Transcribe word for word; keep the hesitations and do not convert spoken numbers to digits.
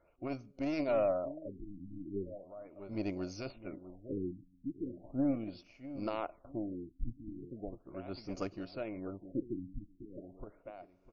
With being a, a right, with meeting resistance, you can choose not to work resistance, like you were saying. You're push back.